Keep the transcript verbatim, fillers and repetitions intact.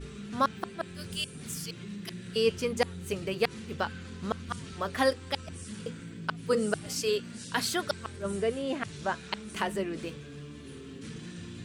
ꯃꯐꯝ ꯑꯗꯨꯒꯤ ꯁ꯭ꯔꯤꯂꯪꯀꯥꯒꯤ ꯆꯤꯟꯖꯥꯛꯁꯤꯡꯗ ꯌꯥꯎꯔꯤꯕ ꯃꯍꯥꯎ ꯃꯈꯜ ꯀꯌꯥꯒꯤ ꯑꯄꯨꯟꯕ ꯑꯁꯤ ꯑꯁꯨꯛ ꯍꯥꯎꯔꯝꯒꯅꯤ ꯍꯥꯏꯕ ꯑꯩ ꯊꯥꯖꯔꯨꯗꯦ꯫